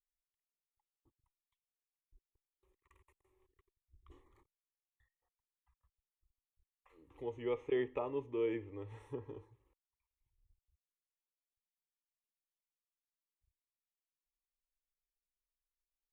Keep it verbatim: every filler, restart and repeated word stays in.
Conseguiu acertar nos dois, né?